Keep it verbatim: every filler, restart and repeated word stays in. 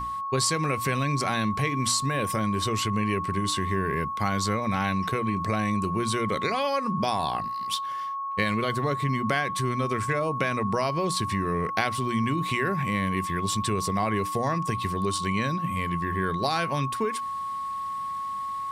With similar feelings, I am Peyton Smith. I am the social media producer here at Paizo, and I am currently playing the Wizard Lord Barnes. And we'd like to welcome you back to another show, Band of Bravos. If you're absolutely new here, and if you're listening to us on audio form, thank you for listening in. And if you're here live on Twitch,